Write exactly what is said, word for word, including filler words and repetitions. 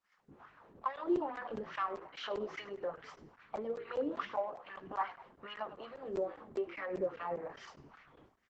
Only one in the south showed symptoms, and the remaining four in the black may not even know they carry the virus.